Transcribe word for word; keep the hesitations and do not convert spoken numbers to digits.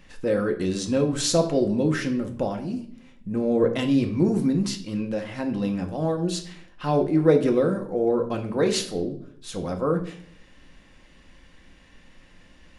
There is no supple motion of body, nor any movement in the handling of arms, how irregular or ungraceful soever,